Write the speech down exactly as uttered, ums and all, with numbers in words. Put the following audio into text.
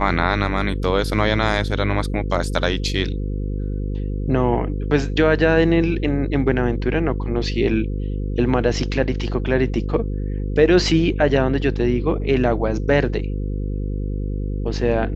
banana, mano, y todo eso, no había nada de eso, era nomás como para estar ahí chill. No, pues yo allá en el, en, en Buenaventura no conocí el, el mar así claritico, claritico, pero sí allá donde yo te digo, el agua es verde. O sea,